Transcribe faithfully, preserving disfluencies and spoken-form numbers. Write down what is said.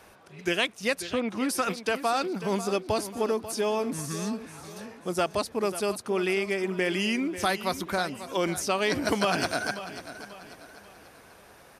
direkt jetzt schon Grüße an Stefan, unsere Postproduktions... Mhm. Unser Postproduktionskollege in Berlin. Zeig, was du kannst. Und sorry, nochmal.